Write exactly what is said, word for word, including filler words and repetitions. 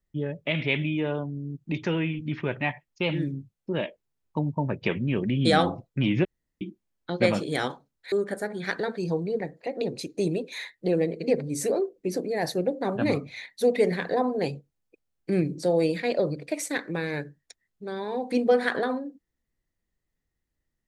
Thì, ờ, em thì em đi ờ, đi chơi đi phượt nha chứ Ừ, em tức là không không phải kiểu nhiều đi nghỉ hiểu. nghỉ dưỡng. Ok, Dạ vâng. chị hiểu. Ừ, thật ra thì Hạ Long thì hầu như là các điểm chị tìm ý đều là những cái điểm nghỉ dưỡng, ví dụ như là suối nước nóng Dạ này, vâng. du thuyền Hạ Long này, ừ, rồi hay ở những cái khách sạn mà nó Vinpearl Hạ Long.